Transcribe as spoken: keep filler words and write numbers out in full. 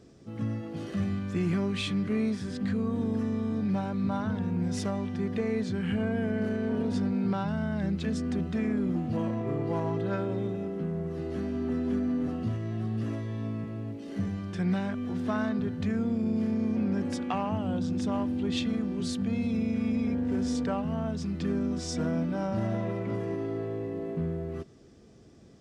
The ocean breezes cool my mind. The salty days are hers and mine, just to do what we want of. Tonight we'll find a tune that's ours, and softly she will speak the stars until the sun up.